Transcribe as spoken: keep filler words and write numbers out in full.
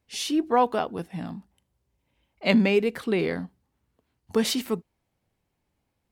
She broke up with him and made it clear, but she forgot